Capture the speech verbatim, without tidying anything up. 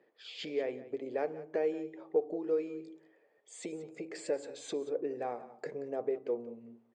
Ŝiaj brilantaj okuloj sin fiksas sur la knabeton.